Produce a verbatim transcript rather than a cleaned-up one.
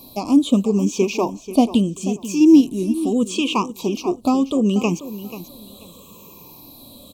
的安全部门携手，在顶级机密云服务器上存储高度敏感。